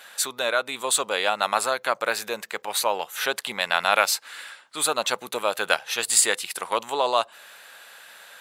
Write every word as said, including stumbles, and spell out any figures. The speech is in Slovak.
Súdnej rady v osobe Jána Mazáka prezidentke poslalo všetky mená naraz. Zuzana Čaputová teda šesťdesiat tri odvolala.